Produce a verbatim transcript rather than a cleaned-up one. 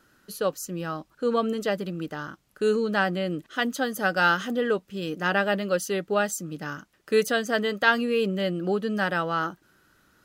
수 없으며 흠없는 자들입니다. 그 후 나는 한 천사가 하늘 높이 날아가는 것을 보았습니다. 그 천사는 땅 위에 있는 모든 나라와